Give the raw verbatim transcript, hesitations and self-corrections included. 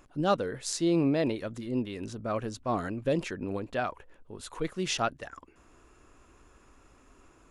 Another, seeing many of the Indians about his barn, ventured and went out, but was quickly shot down.